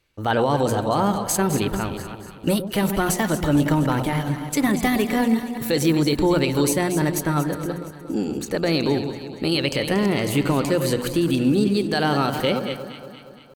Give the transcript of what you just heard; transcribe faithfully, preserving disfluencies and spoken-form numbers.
Valoir vos avoirs sans vous les prendre. Mais quand vous pensez à votre premier compte bancaire, tu sais, dans le temps à l'école, vous faisiez vos dépôts avec vos cents dans la petite enveloppe, là. Hmm, c'était bien beau. Mais avec le temps, ce vieux compte-là vous a coûté des milliers de dollars en frais.